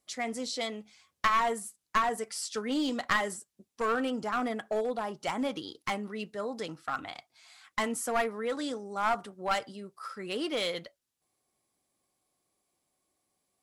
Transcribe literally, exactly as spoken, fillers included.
transition as as extreme as burning down an old identity and rebuilding from it. And so I really loved what you created